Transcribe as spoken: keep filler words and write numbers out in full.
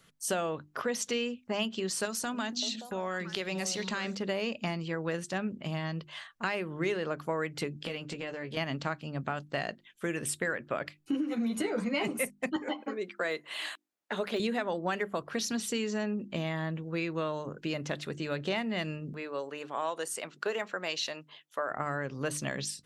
So, Christy, thank you so, so much for giving us your time today and your wisdom. And I really look forward to getting together again and talking about that Fruit of the Spirit book. Me too. Thanks. That'd be great. Okay, you have a wonderful Christmas season, and we will be in touch with you again, and we will leave all this inf- good information for our listeners.